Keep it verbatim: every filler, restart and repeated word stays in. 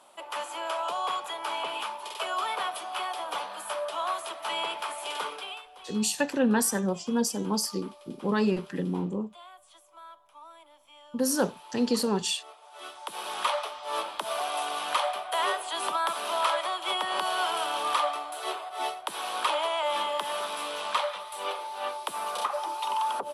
مش فاكرة المثل، هو في مثل مصري قريب للموضوع بالظبط. thank you so much.